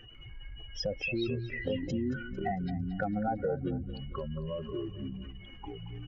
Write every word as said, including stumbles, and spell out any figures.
Sachin, Ricky, and Kamala Devi.